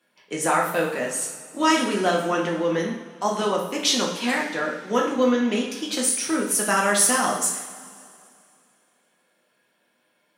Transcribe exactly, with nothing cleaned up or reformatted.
is our focus. Why do we love Wonder Woman? Although a fictional character, Wonder Woman may teach us truths about ourselves